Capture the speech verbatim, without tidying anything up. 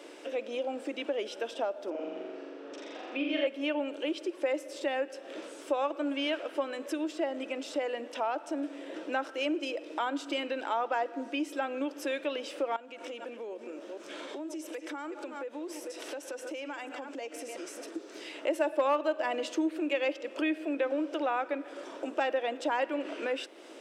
Regierung für die Berichterstattung. Wie die Regierung richtig feststellt, fordern wir von den zuständigen Stellen Taten, nachdem die anstehenden Arbeiten bislang nur zögerlich vorangetrieben wurden. Uns ist bekannt und bewusst, dass das Thema ein komplexes ist. Es erfordert eine stufengerechte Prüfung der Unterlagen und bei der Entscheidung möchten